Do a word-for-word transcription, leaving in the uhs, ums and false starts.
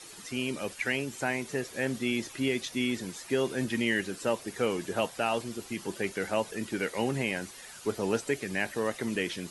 team of trained scientists, M Ds, P H Ds, and skilled engineers at Self Decode to help thousands of people take their health into their own hands with holistic and natural recommendations